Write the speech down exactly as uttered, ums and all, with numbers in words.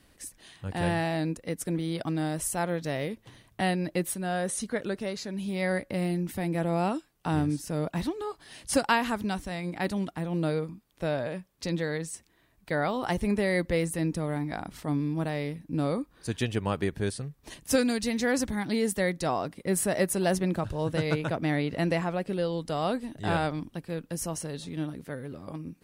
Okay. And it's going to be on a Saturday. And it's in a secret location here in Whangaroa. Um, yes. So I don't know. So I have nothing. I don't I don't know the Ginger's girl. I think they're based in Tauranga from what I know. So Ginger might be a person? So no, Ginger is apparently is their dog. It's a, it's a lesbian couple. They got married and they have like a little dog, yeah. um, like a, a sausage, you know, like very long.